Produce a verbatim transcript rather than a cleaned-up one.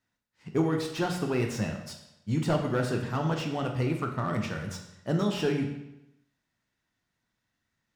It works just the way it sounds. You tell Progressive how much you want to pay for car insurance, and they'll show you